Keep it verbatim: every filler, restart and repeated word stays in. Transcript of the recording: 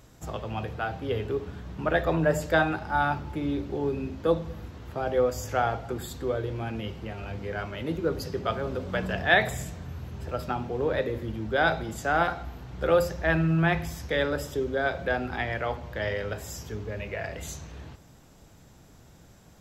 otomotif lagi, yaitu merekomendasikan aki untuk Vario seratus dua puluh lima nih yang lagi ramai. Ini juga bisa dipakai untuk P C X seratus enam puluh, E D V juga bisa, terus N Max keyless juga, dan Aerox keyless juga nih guys.